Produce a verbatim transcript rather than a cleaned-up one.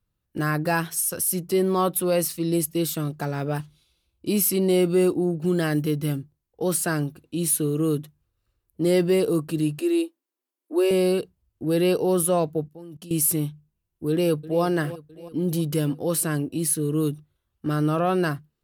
na-aga site North West Filling Station Calabar isi n'ebe ugwu na ndịda Usang Iso Road n'ebe okirikiri wee were ụzọ ọpụpụ nke ise were pụọ na ndịda Usang Iso Road ma nọrọ na